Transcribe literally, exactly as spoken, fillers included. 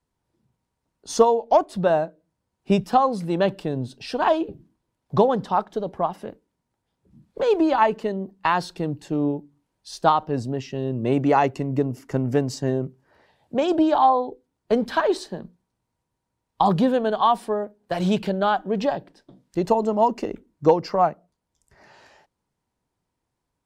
So Utbah, he tells the Meccans, should I go and talk to the Prophet? Maybe I can ask him to stop his mission. Maybe I can convince him. Maybe I'll entice him. I'll give him an offer that he cannot reject. He told him, okay, go try.